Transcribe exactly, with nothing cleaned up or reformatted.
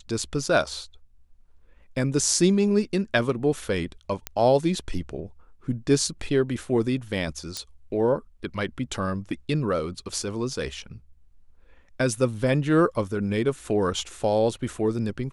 dispossessed, and the seemingly inevitable fate of all these people who disappear before the advances, or it might be termed the inroads of civilization, as the verdure of their native forest falls before the nipping